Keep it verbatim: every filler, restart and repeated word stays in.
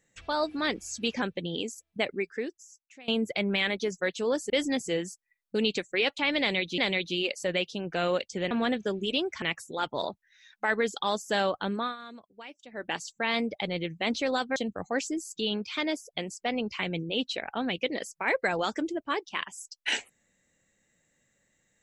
twelve months to be companies that recruits, trains, and manages virtual businesses who need to free up time and energy, energy so they can go to the one of the leading next level. Barbara's also a mom, wife to her best friend, and an adventure lover for horses, skiing, tennis, and spending time in nature. Oh my goodness. Barbara, welcome to the podcast.